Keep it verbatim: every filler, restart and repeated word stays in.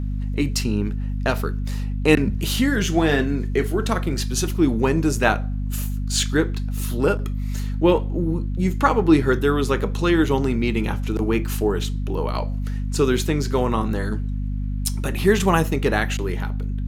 a team effort. And here's when, if we're talking specifically, when does that f- script flip? Well, w- you've probably heard there was like a players-only meeting after the Wake Forest blowout. So there's things going on there. But here's when I think it actually happened.